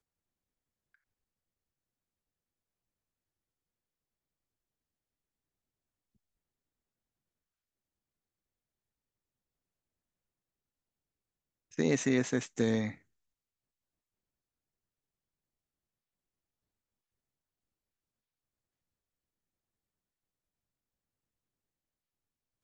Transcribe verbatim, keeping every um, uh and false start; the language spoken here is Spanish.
Sí, sí, es este.